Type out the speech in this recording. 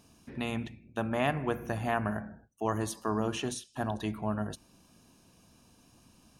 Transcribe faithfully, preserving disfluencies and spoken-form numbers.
Nicknamed "the man with the hammer" for his ferocious penalty corners.